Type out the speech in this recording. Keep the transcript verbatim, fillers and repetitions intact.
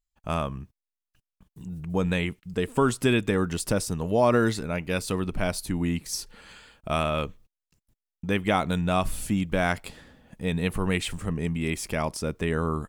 Um, when they, they first did it, they were just testing the waters. And I guess over the past two weeks, uh, they've gotten enough feedback and information from N B A scouts that they are